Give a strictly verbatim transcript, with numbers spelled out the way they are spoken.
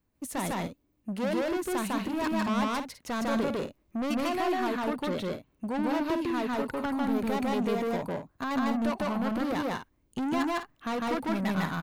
ᱜᱮᱞᱯᱮ ᱥᱟᱹᱦᱤᱛ ᱨᱮᱭᱟᱜ ᱢᱟᱨᱪ ᱪᱟᱸᱫᱳ ᱨᱮ ᱢᱮᱜᱷᱟᱞᱚᱭ ᱦᱟᱭᱠᱳᱨᱴ ᱨᱮ ᱜᱩᱣᱟᱦᱟᱴᱤ ᱦᱟᱭᱠᱳᱨᱴ ᱠᱷᱚᱱ ᱵᱷᱮᱜᱟᱨ ᱞᱮᱫᱮᱭᱟᱠᱚ ᱟᱨ ᱱᱤᱛᱚᱜ ᱦᱚᱱᱚᱛ ᱨᱮᱭᱟᱜ ᱤᱧᱟᱹᱜ ᱦᱟᱭᱠᱳᱨᱴ ᱢᱮᱱᱟᱜᱼᱟ।